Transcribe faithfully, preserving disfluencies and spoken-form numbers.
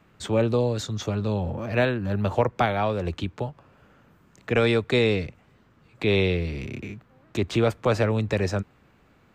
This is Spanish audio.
sueldo es un sueldo, era el, el mejor pagado del equipo. Creo yo que, que, que Chivas puede hacer algo interesante